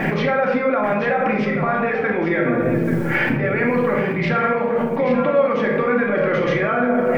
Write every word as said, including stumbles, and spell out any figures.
social ha sido la bandera principal de este gobierno. Debemos profundizarlo con todos los sectores de nuestra sociedad